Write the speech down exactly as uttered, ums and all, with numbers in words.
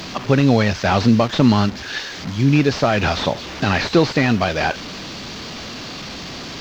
I'm putting away a thousand bucks a month. You need a side hustle. And I still stand by that.